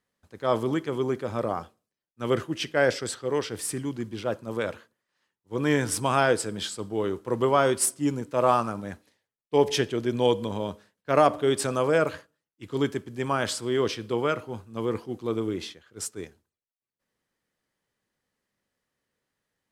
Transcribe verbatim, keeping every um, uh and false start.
така велика-велика гора. Наверху чекає щось хороше, всі люди біжать наверх. Вони змагаються між собою, пробивають стіни таранами, топчать один одного, карабкаються наверх, і коли ти піднімаєш свої очі доверху, наверху кладовище, хрести.